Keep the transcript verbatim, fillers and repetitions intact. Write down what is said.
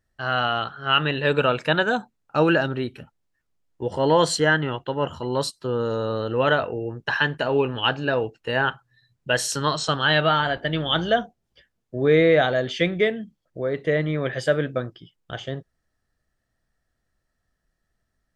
ه- هعمل هجرة لكندا او لامريكا، وخلاص يعني يعتبر خلصت آه، الورق وامتحنت اول معادلة وبتاع. بس ناقصة معايا بقى على تاني معادلة، وعلى الشنجن، وايه تاني، والحساب البنكي عشان